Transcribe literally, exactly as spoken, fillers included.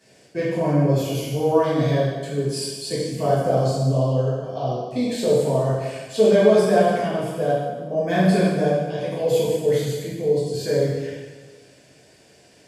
Bitcoin was just roaring ahead to its sixty-five thousand dollar uh, peak so far. So there was that kind of that momentum that I think also forces people to say,